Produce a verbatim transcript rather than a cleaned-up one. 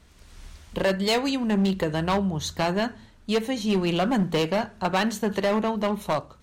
Ratlleu-hi una mica de nou moscada i afegiu-hi la mantega abans de treure-ho del foc.